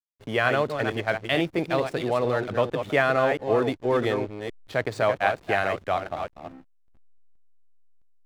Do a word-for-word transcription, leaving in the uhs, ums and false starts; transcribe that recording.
piano, and if you have anything else that you want to learn about the piano or the organ, check us out at piano dot com.